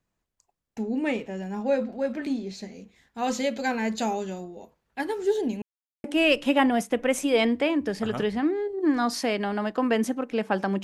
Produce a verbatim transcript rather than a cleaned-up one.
独美的人，然后我也不我也不理谁，然后谁也不敢来招惹我。哎，那不就是您？Que, que ganó este presidente, entonces el otro Ajá. dice, "Mm, no sé, no, no me convence porque le falta mucho